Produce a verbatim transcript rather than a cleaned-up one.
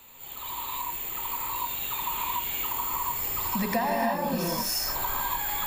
The guy is